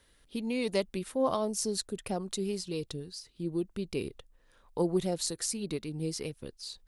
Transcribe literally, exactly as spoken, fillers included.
He knew that before answers could come to his letters, he would be dead, or would have succeeded in his efforts.